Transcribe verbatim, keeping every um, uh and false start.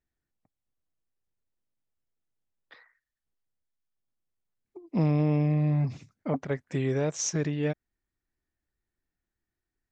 Mm, otra actividad sería